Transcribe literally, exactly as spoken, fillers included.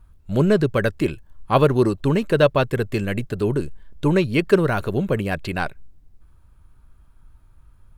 முன்னது படத்தில் அவர் ஒரு துணைக் கதாபாத்திரத்தில் நடித்ததோடு துணை இயக்குநராகவும் பணியாற்றினார்.